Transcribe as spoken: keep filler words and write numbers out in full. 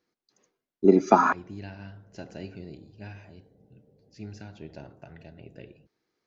你哋快啲啦！侄仔佢哋而家喺尖沙咀站等緊你哋